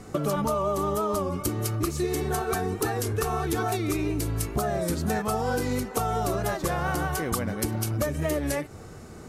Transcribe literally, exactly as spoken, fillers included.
Tu amor, y si no lo encuentro yo aquí, pues me voy por allá. Qué buena que está. Desde el